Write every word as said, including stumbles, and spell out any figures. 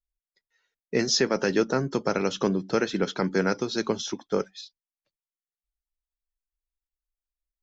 En se batalló tanto para los conductores y los campeonatos de constructores.